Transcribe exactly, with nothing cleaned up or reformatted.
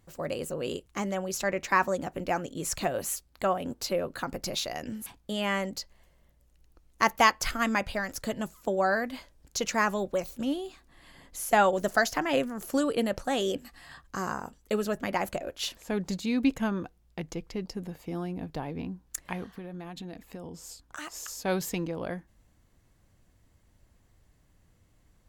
four days a week. And then we started traveling up and down the East Coast, going to competitions. And at that time, my parents couldn't afford to travel with me. So the first time I ever flew in a plane, uh, it was with my dive coach. So did you become addicted to the feeling of diving? I would imagine it feels I, so singular.